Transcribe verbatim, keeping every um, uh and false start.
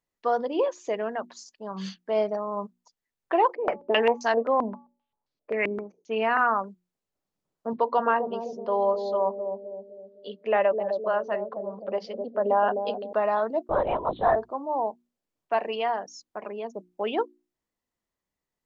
Podría ser una opción, pero creo que tal vez algo que sea un poco más vistoso y claro que nos pueda salir como un precio equipala- equiparable, podríamos ver como parrillas, parrillas de pollo.